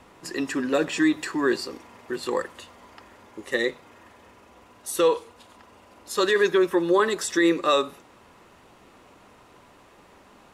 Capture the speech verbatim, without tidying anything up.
into luxury tourism resort. Okay, so Saudi Arabia is going from one extreme of